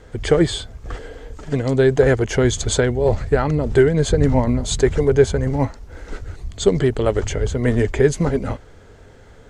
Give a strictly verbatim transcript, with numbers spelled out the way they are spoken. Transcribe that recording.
a choice. You know, they, they have a choice to say, well, yeah, I'm not doing this anymore, I'm not sticking with this anymore. Some people have a choice. I mean, your kids might not.